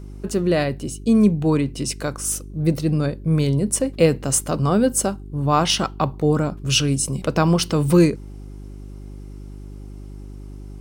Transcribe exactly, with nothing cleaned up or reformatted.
сопротивляетесь и не боретесь как с ветряной мельницей, это становится ваша опора в жизни, потому что вы